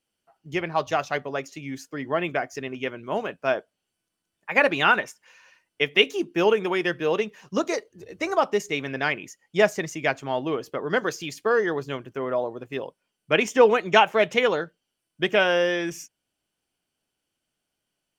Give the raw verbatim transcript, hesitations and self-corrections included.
given how Josh Heupel likes to use three running backs at any given moment. But I got to be honest, if they keep building the way they're building, look at, think about this, Dave, in the nineties. Yes, Tennessee got Jamal Lewis, but remember, Steve Spurrier was known to throw it all over the field. But he still went and got Fred Taylor because